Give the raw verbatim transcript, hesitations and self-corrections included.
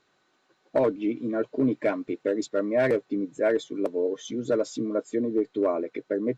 Oggi, in alcuni campi, per risparmiare e ottimizzare sul lavoro si usa la simulazione virtuale che permette